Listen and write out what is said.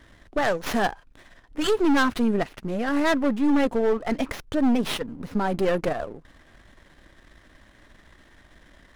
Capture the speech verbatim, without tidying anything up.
Well, sir, the evening after you left me, I had what you may call an explanation with my dear girl.